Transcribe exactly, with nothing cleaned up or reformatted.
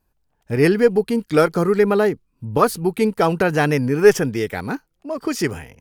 Railway booking क्लर्कहरूले मलाई बस booking counter जाने निर्देशन दिएकामा म खुसी भएँ।